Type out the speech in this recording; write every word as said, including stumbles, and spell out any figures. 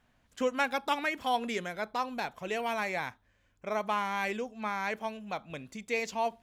ชุดมันก็ต้องไม่พองดิมันก็ต้องแบบเขาเรียกว่าอะไรอะระบายลูกไม้พองแบบเหมือนที่เจชอบ